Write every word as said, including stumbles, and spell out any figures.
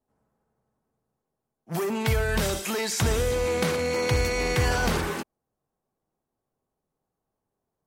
When you're not listening.